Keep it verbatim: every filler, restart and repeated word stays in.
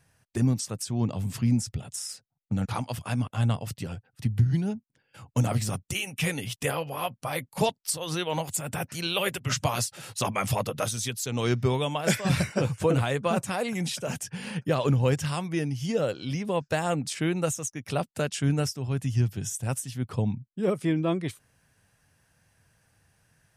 Demonstration auf dem Friedensplatz. Und dann kam auf einmal einer auf die, auf die Bühne und da habe ich gesagt, den kenne ich, der war bei Kurt zur Silberhochzeit, hat die Leute bespaßt. Sagt mein Vater, das ist jetzt der neue Bürgermeister von Heilbad Heiligenstadt. Ja, und heute haben wir ihn hier. Lieber Bernd, schön, dass das geklappt hat, schön, dass du heute hier bist. Herzlich willkommen. Ja, vielen Dank. Ich